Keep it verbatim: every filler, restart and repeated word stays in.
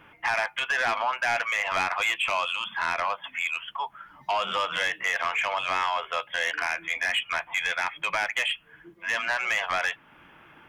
تردد روان در محورهای چالوس، هراس، فیروزکوه، آزادراه تهران شمال و آزادراه قزوین، دشت مسیر رفت و برگشت، ضمناً محور